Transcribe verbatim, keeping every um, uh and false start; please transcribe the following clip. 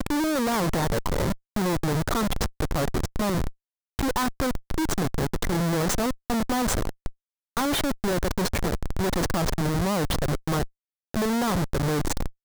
he will allow Gathercore, enabling contract the parties planning, to act as peacemaker between yourself and Manson. I shall feel that this trip, which has cost me more than it might, may not have been wasted.